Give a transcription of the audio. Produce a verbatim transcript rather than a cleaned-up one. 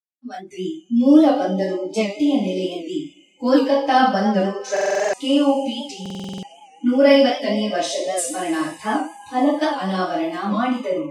ಮಂತ್ರಿ ಮೂಲ ಬಂದರು ಜಟ್ಟಿಯ ನೆಲೆಯಲ್ಲಿ ಕೋಲ್ಕತ್ತಾ ಬಂದರು ಕೆಒಪಿಟಿ ನೂರೈವತ್ತನೇ ವರ್ಷದ ಸ್ಮರಣಾರ್ಥ ಫಲಕ ಅನಾವರಣ ಮಾಡಿದರು.